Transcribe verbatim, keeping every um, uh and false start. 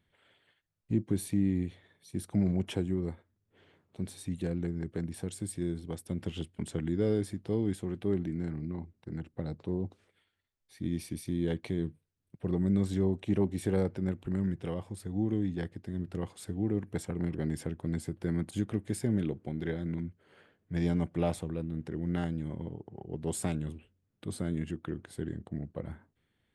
Y pues sí, sí es como mucha ayuda. Entonces sí, ya el independizarse sí es bastantes responsabilidades y todo, y sobre todo el dinero, ¿no? Tener para todo. Sí, sí, sí, hay que, por lo menos yo quiero, quisiera tener primero mi trabajo seguro y ya que tenga mi trabajo seguro, empezarme a organizar con ese tema. Entonces yo creo que ese me lo pondría en un mediano plazo, hablando entre un año o, o dos años. Dos años yo creo que serían como para